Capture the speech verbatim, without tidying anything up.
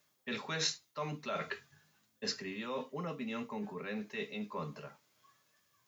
El juez Tom Clark escribió una opinión concurrente en contra.